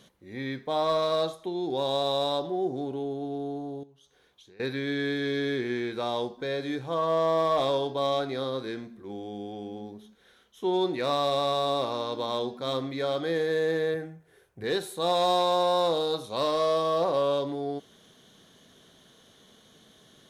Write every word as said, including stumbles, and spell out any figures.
y paz tua muros, sedyd au pedu hau bagnadem plus, sognava cambiament de sas amus.